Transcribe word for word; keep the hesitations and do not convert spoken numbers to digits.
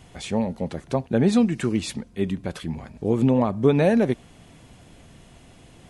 en contactant la Maison du Tourisme et du Patrimoine. Revenons à Bonnel avec